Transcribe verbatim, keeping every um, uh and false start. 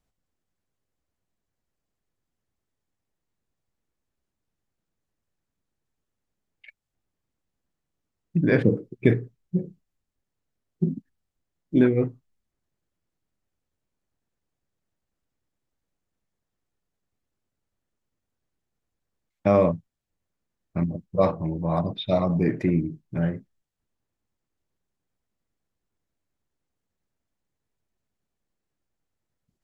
للأسف كده. للأسف. اه، انا بصراحة ما بعرفش اقعد دقيقتين. أيوة.